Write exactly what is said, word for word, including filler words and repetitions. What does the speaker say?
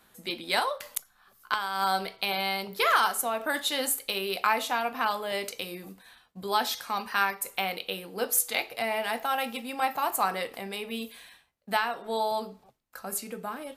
video. Um, and yeah, so I purchased a eyeshadow palette, a blush compact, and a lipstick, and I thought I'd give you my thoughts on it, and maybe that will cause you to buy it.